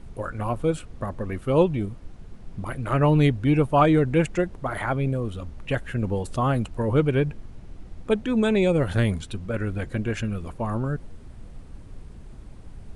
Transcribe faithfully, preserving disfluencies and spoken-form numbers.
important office properly filled, you might not only beautify your district by having those objectionable signs prohibited, but do many other things to better the condition of the farmer.